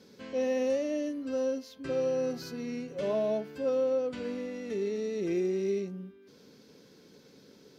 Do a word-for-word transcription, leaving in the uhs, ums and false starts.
endless mercy offering.